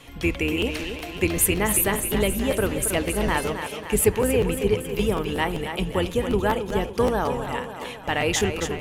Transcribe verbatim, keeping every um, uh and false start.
D T E, de Lucenasa y la Guía Provincial de Ganado, que se puede emitir vía online en cualquier lugar y a toda hora. Para ello, el productor